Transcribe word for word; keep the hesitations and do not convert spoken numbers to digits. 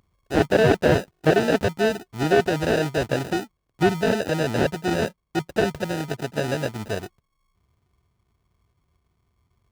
ఆ తర్వాత కరీనా కపూర్, వినోద్ అగర్వాల్తో కలిసి దుర్గాన్ అనే నాటకీయ ఉత్కంఠభరిత చిత్రంలో నటించారు.